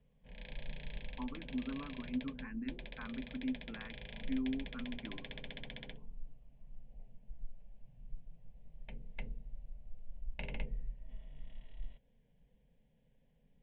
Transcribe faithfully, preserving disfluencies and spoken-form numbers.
How is Mozilla going to handle ambiguity flag Q unqueued?